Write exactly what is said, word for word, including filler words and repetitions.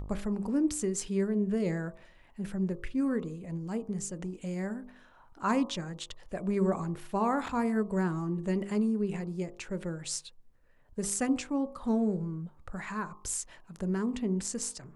but from glimpses here and there, and from the purity and lightness of the air, I judged that we were on far higher ground than any we had yet traversed, the central comb, perhaps, of the mountain system.